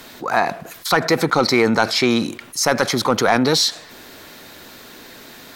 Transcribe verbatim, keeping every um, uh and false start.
uh, slight difficulty in that she said that she was going to end it.